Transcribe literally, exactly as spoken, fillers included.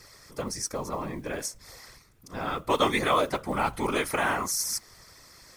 tam získal zelený dres. Potom vyhral etapu na Tour de France,